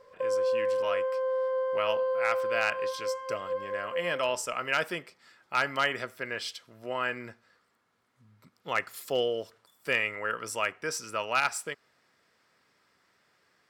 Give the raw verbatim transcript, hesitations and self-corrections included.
is a huge, like, well, after that, it's just done, you know? And also, I mean, I think I might have finished one, like, full thing where it was like, this is the last thing